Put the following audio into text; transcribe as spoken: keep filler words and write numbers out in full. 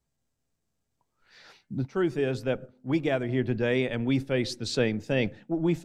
The truth is that we gather here today and we face the same thing. We